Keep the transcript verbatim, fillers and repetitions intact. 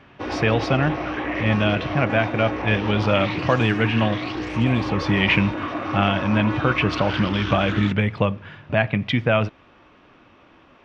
sales center. And uh, to kind of back it up, it was uh, part of the original community association uh, and then purchased ultimately by Bonita Bay Club back in two thousand.